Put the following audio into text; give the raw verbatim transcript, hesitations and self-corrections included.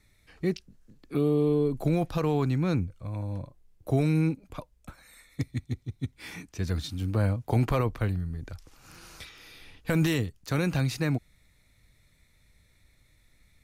이, 어, 공오팔오님은 어, 공 제정신 좀 봐요. 공팔오팔님입니다. 현디, 저는 당신의 목